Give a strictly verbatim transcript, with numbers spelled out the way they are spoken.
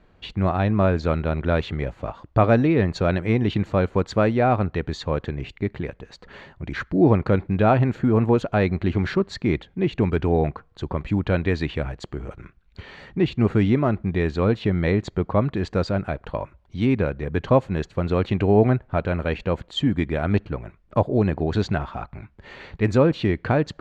Nicht nur einmal, sondern gleich mehrfach. Parallelen zu einem ähnlichen Fall vor zwei Jahren, der bis heute nicht geklärt ist. Und die Spuren könnten dahin führen, wo es eigentlich um Schutz geht, nicht um Bedrohung, zu Computern der Sicherheitsbehörden. Nicht nur für jemanden, der solche Mails bekommt, ist das ein Albtraum. Jeder, der betroffen ist von solchen Drohungen, hat ein Recht auf zügige Ermittlungen, auch ohne großes Nachhaken. Denn solche